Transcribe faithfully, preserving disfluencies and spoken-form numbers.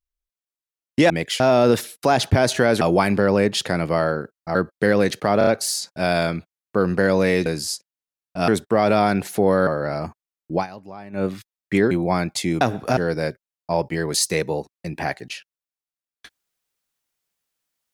Yeah, make sure. Uh, the Flash Pasteurizer, uh, wine barrel aged, kind of our our barrel aged products. Um, bourbon barrel aged is uh, was brought on for our uh, wild line of beer. We want to make sure that all beer was stable in package.